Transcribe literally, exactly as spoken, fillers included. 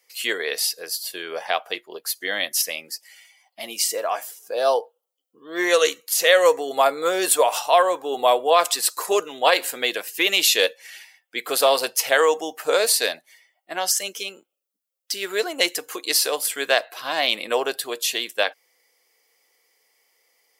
curious as to how people experience things. And he said, I felt really terrible. My moods were horrible. My wife just couldn't wait for me to finish it because I was a terrible person. And I was thinking, do you really need to put yourself through that pain in order to achieve that?